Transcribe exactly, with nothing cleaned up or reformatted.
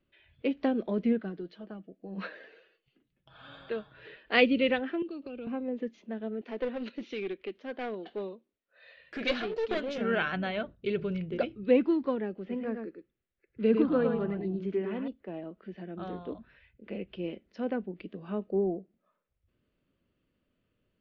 일단 어딜 가도 쳐다보고 또 아이들이랑 한국어로 하면서 지나가면 다들 한 번씩 이렇게 쳐다보고 그게 그런 게 있긴 한국어인 줄을 해요. 아나요? 일본인들이? 그러니까 외국어라고 생각, 외국어인 외국어인 거는 거는 인지를 인지를 하... 하니까요. 그 사람들도. 어. 그러니까 이렇게 쳐다보기도 하고